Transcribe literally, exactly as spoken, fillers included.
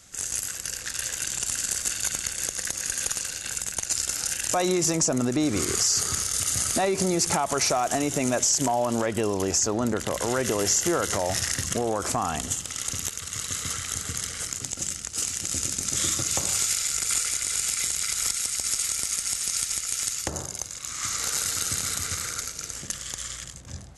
by using some of the B Bs. Now you can use copper shot. Anything that's small and regularly cylindrical or regularly spherical will work fine.